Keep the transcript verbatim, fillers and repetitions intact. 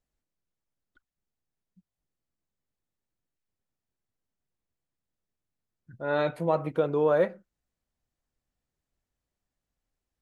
Ah, formato de canoa, é?